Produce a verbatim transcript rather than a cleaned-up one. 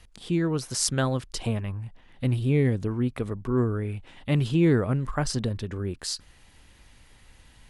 Here was the smell of tanning, and here the reek of a brewery, and here unprecedented reeks.